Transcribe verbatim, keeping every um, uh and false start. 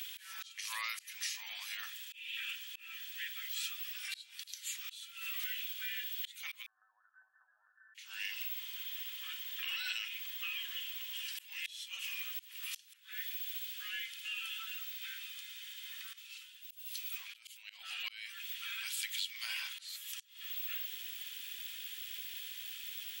Drive control here. Nice and different. It's kind of a dream. Oh yeah. eight point seven. Oh, definitely all the way. I think is max.